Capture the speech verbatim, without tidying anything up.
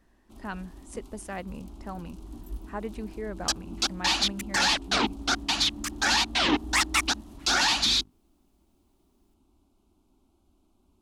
Come, sit beside me, tell me, how did you hear about me and my coming here yesterday?